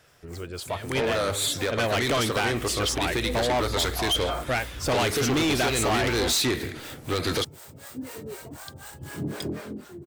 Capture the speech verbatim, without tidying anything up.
We're just fucking with it. And then like going back, it's just like, oh, right. So like for me, that's like...